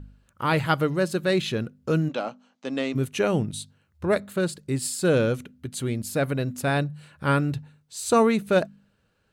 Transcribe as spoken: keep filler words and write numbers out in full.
I have a reservation under the name of Jones. Breakfast is served between seven and ten, and sorry for